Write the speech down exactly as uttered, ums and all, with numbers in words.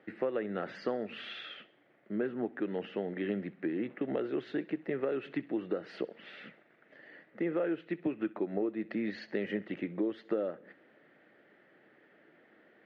E fala em nações, mesmo que eu não sou um grande perito, mas eu sei que tem vários tipos de ações. Tem vários tipos de commodities, tem gente que gosta